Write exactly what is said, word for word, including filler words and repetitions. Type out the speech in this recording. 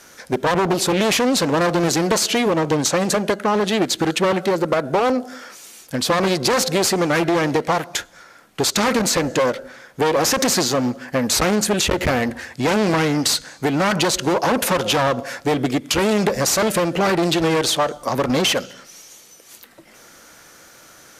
The probable solutions, and one of them is industry, one of them is science and technology with spirituality as the backbone. And Swamiji just gives him an idea in the part to start and center where asceticism and science will shake hand. Young minds will not just go out for job, they'll be trained as self-employed engineers for our nation.